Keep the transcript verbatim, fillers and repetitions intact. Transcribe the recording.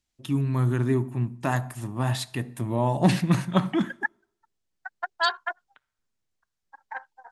aqui um magardeu com taco de basquetebol.